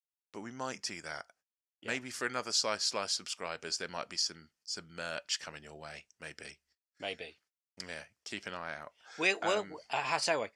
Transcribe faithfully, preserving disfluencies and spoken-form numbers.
but we might do that. Yeah. Maybe for another Slice Slice subscribers, there might be some, some merch coming your way. Maybe. Maybe. Yeah, keep an eye out. We'll, we'll, um, uh, how say we?